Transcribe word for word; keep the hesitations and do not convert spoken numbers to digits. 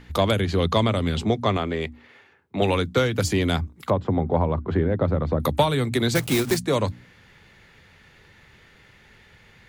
kaverisi oli kameramies mukana, niin mulla oli töitä siinä katsomon kohdalla, kun siinä ekaserässä aika paljonkin, niin se kiltisti odottaa.